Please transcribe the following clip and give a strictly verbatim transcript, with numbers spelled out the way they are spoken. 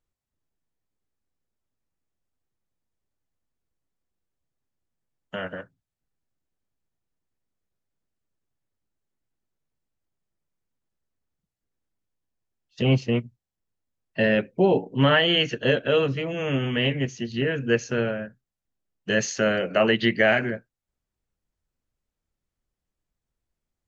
Aham. Sim, sim. É, pô, mas eu, eu vi um meme esses dias dessa, dessa, da Lady Gaga.